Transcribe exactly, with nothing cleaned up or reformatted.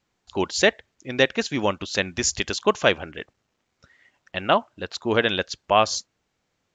code set. In that case, we want to send this status code five hundred. And now let's go ahead and let's pass